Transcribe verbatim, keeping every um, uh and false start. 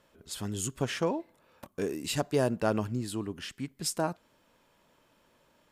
Es war eine super Show. Äh, Ich habe ja da noch nie Solo gespielt bis dato.